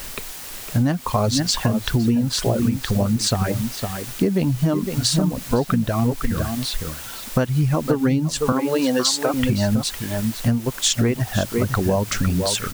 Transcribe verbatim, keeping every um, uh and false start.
and that caused his head to lean slightly to one side, giving him a somewhat broken-down appearance. But he held the reins firmly in his stuffed hands and looked straight ahead like a well-trained servant.